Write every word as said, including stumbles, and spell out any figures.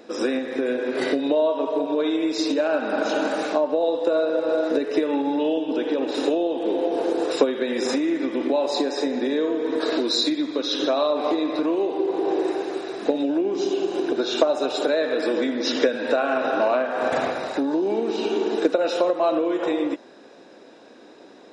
Presente o modo como aí iniciamos, à volta daquele lume, daquele fogo que foi benzido, do qual se acendeu o círio pascal, que entrou como luz que desfaz as trevas, ouvimos cantar, não é? Luz que transforma a noite em dia.